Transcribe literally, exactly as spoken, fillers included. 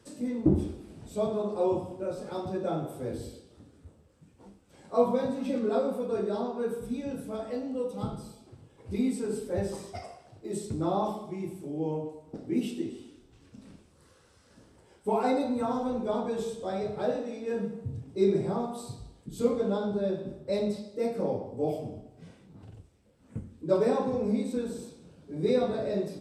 Kind, sondern auch das Erntedankfest. Auch wenn sich im Laufe der Jahre viel verändert hat, dieses Fest ist nach wie vor wichtig. Vor einigen Jahren gab es bei Aldi im Herbst sogenannte Entdeckerwochen. In der Werbung hieß es, werde Entdecker.